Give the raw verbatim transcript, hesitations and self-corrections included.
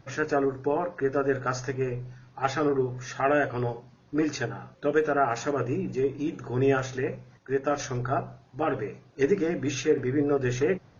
সরষা চালুর পর ক্রেতাদের কাছ থেকে আশানুরূপ সাড়া এখনো মিলছে না। তবে তারা আশাবাদী যে ঈদ ঘনিয়ে আসলে ক্রেতার সংখ্যা বাড়বে। এদিকে বিশ্বের বিভিন্ন দেশে